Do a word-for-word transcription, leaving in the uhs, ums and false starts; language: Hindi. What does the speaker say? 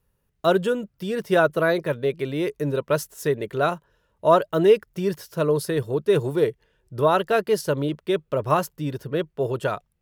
अर्जुन तीर्थयात्राएं करने के लिए, इंद्रप्रस्थ से निकला, और अनेक तीर्थस्थलों से होते हुवे, द्वारका के समीप के प्रभास तीर्थ में पोहोचा